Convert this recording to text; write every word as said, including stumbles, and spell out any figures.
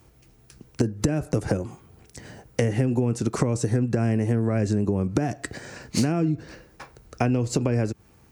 the death of him and him going to the cross and him dying and him rising and going back. Now you, I know somebody has